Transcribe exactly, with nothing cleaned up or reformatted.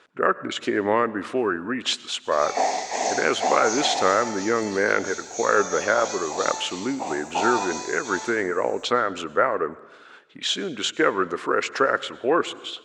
Darkness came on before he reached the spot, and as by this time the young man had acquired the habit of absolutely observing everything at all times about him, he soon discovered the fresh tracks of horses.